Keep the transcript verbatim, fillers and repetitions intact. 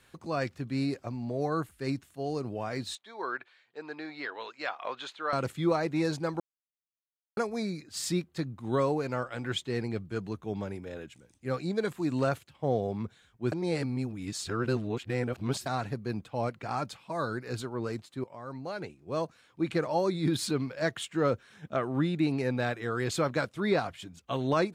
look like to be a more faithful and wise steward in the new year? Well, yeah, I'll just throw out a few ideas. Number one, why don't we seek to grow in our understanding of biblical money management? You know, even if we left home with me, we certainly must not have been taught God's heart as it relates to our money. Well, we could all use some extra uh, reading in that area. So I've got three options: a light